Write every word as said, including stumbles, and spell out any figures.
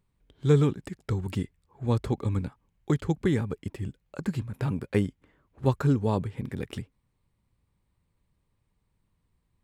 ꯂꯂꯣꯟ-ꯏꯇꯤꯛ ꯇꯧꯕꯒꯤ ꯋꯥꯊꯣꯛ ꯑꯃꯅ ꯑꯣꯏꯊꯣꯛꯄ ꯌꯥꯕ ꯏꯊꯤꯜ ꯑꯗꯨꯒꯤ ꯃꯇꯥꯡꯗ ꯑꯩ ꯋꯥꯈꯜ ꯋꯥꯕ ꯍꯦꯟꯒꯠꯂꯛꯂꯤ ꯫